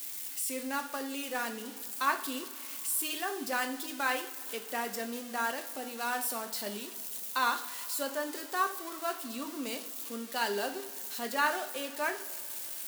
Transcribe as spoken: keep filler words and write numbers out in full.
सिरनापल्ली रानी आकि सीलम जानकी बाई एकटा जमींदारक परिवार सँ छलीह आ स्वतंत्रता पूर्वक युग में हुनका लग हजारों एकड़